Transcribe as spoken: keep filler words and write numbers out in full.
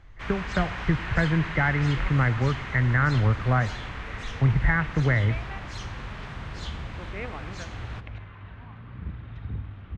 Still felt his presence guiding me through my work and non-work life. When he passed away,